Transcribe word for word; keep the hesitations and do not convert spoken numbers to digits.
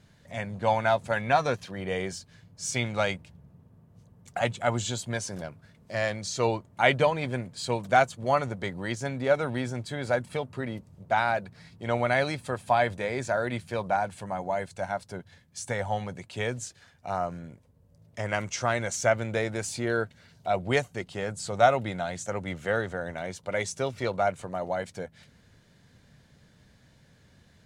and going out for another three days seemed like I, I was just missing them. And so I don't even, so that's one of the big reasons. The other reason too is I'd feel pretty bad. You know, when I leave for five days, I already feel bad for my wife to have to stay home with the kids. Um, and I'm trying a seven day this year uh, with the kids. So that'll be nice. That'll be very, very nice. But I still feel bad for my wife to